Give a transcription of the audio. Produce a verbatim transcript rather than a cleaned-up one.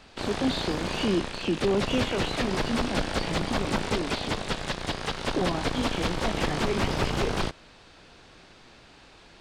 十分熟悉许多接受圣经的成功人故事，我一直在谈论这些。